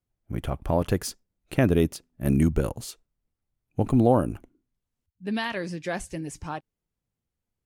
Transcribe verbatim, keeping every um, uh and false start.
We talk politics, candidates, and new bills. Welcome, Lauren. The matters addressed in this podcast